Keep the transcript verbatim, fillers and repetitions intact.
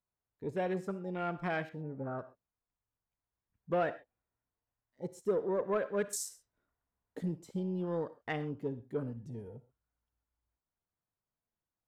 because that is something I'm passionate about. But it's still, what, what what's continual anger gonna do?